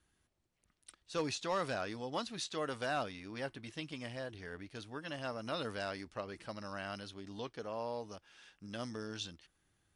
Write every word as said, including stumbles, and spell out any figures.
So we store a value. Well, once we stored a value, we have to be thinking ahead here, because we're going to have another value probably coming around as we look at all the numbers and